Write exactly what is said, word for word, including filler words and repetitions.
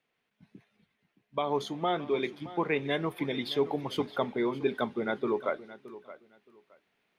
Bajo su mando el equipo renano finalizó como subcampeón del campeonato local.